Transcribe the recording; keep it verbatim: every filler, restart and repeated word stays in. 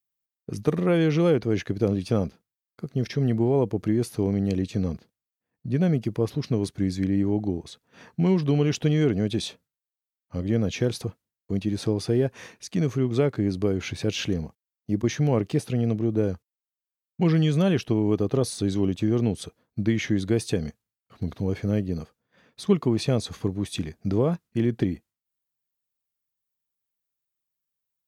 «Здравия желаю, товарищ капитан-лейтенант!» Как ни в чем не бывало, поприветствовал меня лейтенант. Динамики послушно воспроизвели его голос. «Мы уж думали, что не вернетесь». «А где начальство?» — поинтересовался я, скинув рюкзак и избавившись от шлема. «И почему оркестра не наблюдаю?» «Мы же не знали, что вы в этот раз соизволите вернуться, да еще и с гостями», — хмыкнул Афиногенов. «Сколько вы сеансов пропустили? Два или три?»